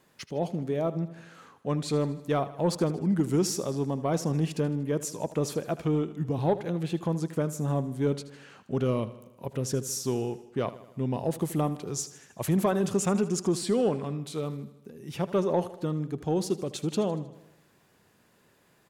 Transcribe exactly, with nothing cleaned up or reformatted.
gesprochen werden. Und ähm, ja, Ausgang ungewiss, also man weiß noch nicht denn jetzt, ob das für Apple überhaupt irgendwelche Konsequenzen haben wird oder ob das jetzt so ja, nur mal aufgeflammt ist. Auf jeden Fall eine interessante Diskussion und ähm, ich habe das auch dann gepostet bei Twitter und